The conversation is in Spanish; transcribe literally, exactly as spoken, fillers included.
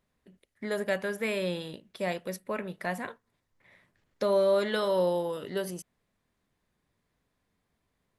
Los gatos de que hay pues por mi casa, todo lo, los